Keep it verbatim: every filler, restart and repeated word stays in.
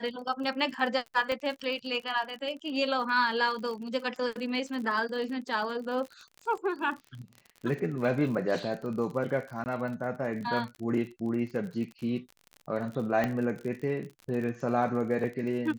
सारे लोग अपने-अपने घर जाते थे, प्लेट लेकर आते थे कि ये लो हाँ, लाओ दो मुझे कटोरी में इसमें दाल दो, इसमें चावल दो। लेकिन वह भी मज़ा था, तो दोपहर का खाना बनता था एकदम हाँ। पूड़ी पूड़ी, सब्जी, खीर और हम सब लाइन में लगते थे, फिर सलाद वगैरह के लिए